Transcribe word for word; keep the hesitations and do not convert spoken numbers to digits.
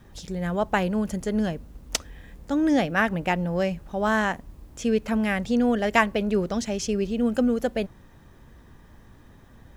คิดเลยนะว่าไปนู่นฉันจะเหนื่อยต้องเหนื่อยมากเหมือนกันนะเว้ยเพราะว่าชีวิตทำงานที่นู่นแล้วการเป็นอยู่ต้องใช้ชีวิตที่นู่นก็ไม่รู้จะเป็น